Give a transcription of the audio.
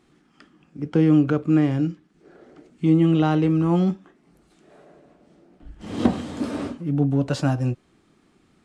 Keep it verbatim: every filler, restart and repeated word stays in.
Ito yung gap na yan. Yun yung lalim nung ibubutas natin.